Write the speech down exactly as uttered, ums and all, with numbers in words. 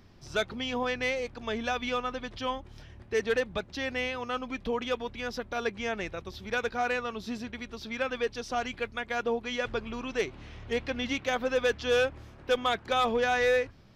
ਜ਼ਖਮੀ ਹੋਏ ਨੇ, ਇੱਕ ਮਹਿਲਾ ਵੀ ਉਹਨਾਂ ਦੇ ਵਿੱਚੋਂ, ਤੇ ਜਿਹੜੇ ਬੱਚੇ ਨੇ ਉਹਨਾਂ ਨੂੰ ਵੀ ਥੋੜੀਆਂ ਬਹੁਤੀਆਂ ਸੱਟਾਂ ਲੱਗੀਆਂ ਨੇ। ਤਾਂ ਤਸਵੀਰਾਂ ਦਿਖਾ ਰਹੇ ਹਾਂ ਤੁਹਾਨੂੰ ਸੀਸੀਟੀਵੀ ਤਸਵੀਰਾਂ ਦੇ ਵਿੱਚ ਸਾਰੀ ਘਟਨਾ ਕੈਦ ਹੋ ਗਈ ਹੈ। ਬੰਗਲੁਰੂ ਦੇ ਇੱਕ ਨਿੱਜੀ ਕੈਫੇ ਦੇ ਵਿੱਚ ਧਮਾਕਾ ਹੋਇਆ ਏ।